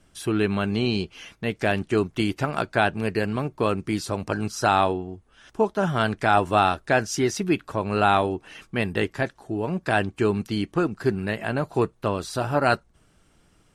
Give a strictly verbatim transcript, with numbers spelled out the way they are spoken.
สุเลมานีในการโจมตีทั้งอากาศเมื่อเดือนมังกรปีสองพันยี่สิบพวกทหารกล่าวว่าการเสียชีวิตของลาวแม้นได้ขัดขวางการโจมตีเพิ่มขึ้นในอนาคตต่อสหรัฐ